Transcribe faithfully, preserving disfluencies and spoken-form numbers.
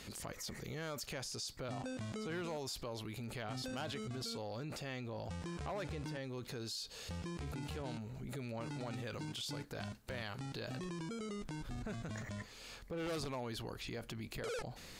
Fight something. Yeah, let's cast a spell. So here's all the spells we can cast. Magic Missile, Entangle. I like Entangle because you can kill them. You can one, one hit them just like that. Bam, dead. But it doesn't always work. So you have to be careful.